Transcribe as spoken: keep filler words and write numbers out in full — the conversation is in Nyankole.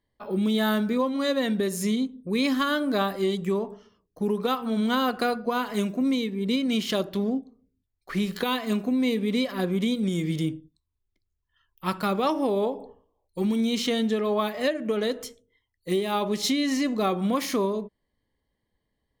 Omuyambi w'omwebembezi w'eihanga eryo kuruga omu mwaka gwa enkumi ibiri n'ishatu kuhika enkumi ibiri abiri n'ibiri. Akabaho omunyeshengyero wa Eldoret eya bukiizi bwa bumosho